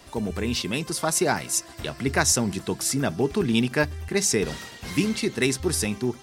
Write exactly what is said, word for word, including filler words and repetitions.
como preenchimentos faciais e aplicação de toxina botulínica, cresceram vinte e três por cento